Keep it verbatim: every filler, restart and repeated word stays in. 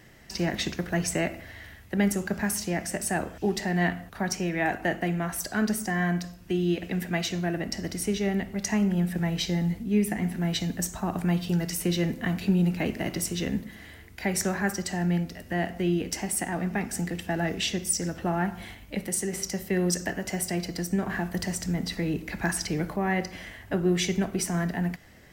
Act should replace it. The Mental Capacity Act sets out alternate criteria that they must understand the information relevant to the decision, retain the information, use that information as part of making the decision and communicate their decision. Case law has determined that the test set out in Banks and Goodfellow should still apply. If the solicitor feels that the testator does not have the testamentary capacity required, a will should not be signed and a